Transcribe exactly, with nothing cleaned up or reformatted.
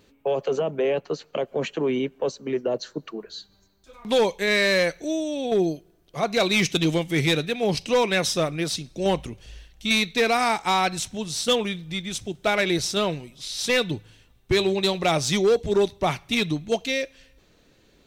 portas abertas para construir possibilidades futuras. Senador, é, o radialista Nilvan Ferreira demonstrou nessa, nesse encontro que terá a disposição de, de disputar a eleição, sendo pelo União Brasil ou por outro partido, porque